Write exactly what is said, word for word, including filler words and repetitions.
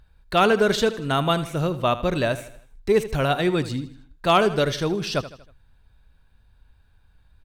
कालदर्शक नामांसह वापरल्यास ते स्थळाऐवजी काळ दर्शवू शक